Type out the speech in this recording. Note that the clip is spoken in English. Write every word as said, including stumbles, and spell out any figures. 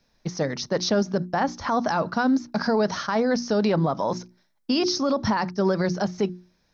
research that shows the best health outcomes occur with higher sodium levels. Each little pack delivers a significant